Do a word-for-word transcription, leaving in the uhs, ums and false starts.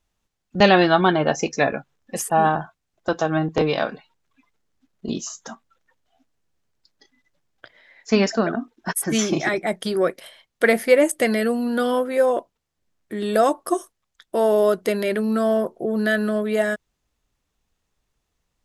De la misma manera, sí, claro. Sí. Está totalmente viable. Listo. Sigues tú, Bueno, ¿no? sí, Sí. a- aquí voy. ¿Prefieres tener un novio loco o tener un no- una novia